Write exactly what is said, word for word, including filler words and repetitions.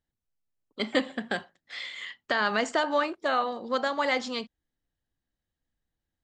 Tá, mas tá bom então. Vou dar uma olhadinha